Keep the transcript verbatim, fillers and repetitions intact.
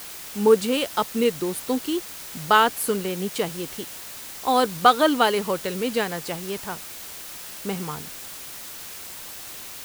मुझे अपने दोस्तों की बात सुन लेनी चाहिए थी और बगल वाले होटल में जाना चाहिए था। मेहमान